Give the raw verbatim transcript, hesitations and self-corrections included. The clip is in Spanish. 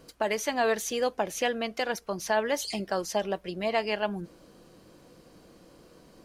parecen haber sido parcialmente responsables en causar la Primera Guerra Mundial.